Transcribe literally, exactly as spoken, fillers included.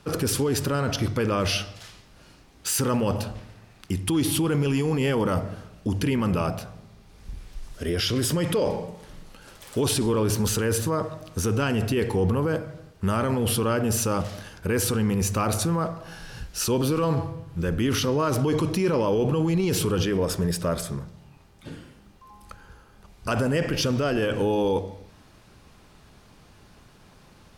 svojih stranačkih pajdaša. Sramota. I tu iscure milijuni eura u tri mandata. Riješili smo i to. Osigurali smo sredstva za daljnji tijek obnove, naravno u suradnji sa resornim ministarstvima, s obzirom da je bivša vlast bojkotirala obnovu i nije surađivala s ministarstvima. A da ne pričam dalje o